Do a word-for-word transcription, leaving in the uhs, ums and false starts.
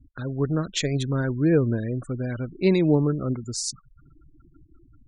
I would not change my real name for that of any woman under the sun.